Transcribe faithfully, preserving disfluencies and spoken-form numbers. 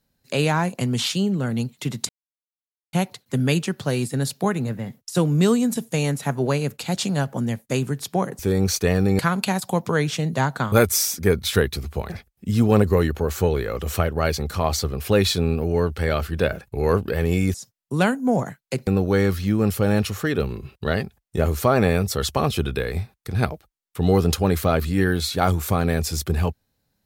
A I and machine learning to detect the major plays in a sporting event, so millions of fans have a way of catching up on their favorite sports. Things standing. Comcast Corporation dot com. Let's get straight to the point. You want to grow your portfolio to fight rising costs of inflation or pay off your debt or any... Learn more at... in the way of you and financial freedom, right? Yahoo Finance, our sponsor today, can help. For more than twenty-five years, Yahoo Finance has been helping